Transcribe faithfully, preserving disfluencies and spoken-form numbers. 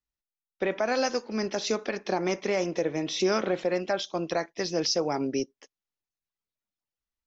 Prepara la documentació per trametre a Intervenció referent als contractes del seu àmbit.